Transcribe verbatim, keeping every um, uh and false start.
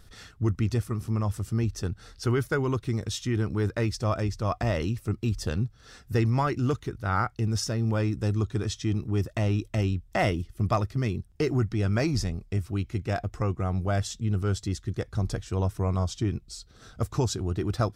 would be different from an offer from Eton. So if they were looking at a student with A star, A star, A from Eton, they might look at that in the same way they'd look at a student with A, A, A from Ballacameen. It would be amazing if we could get a programme where universities could get contextual offer on our students. Of course it would. It would help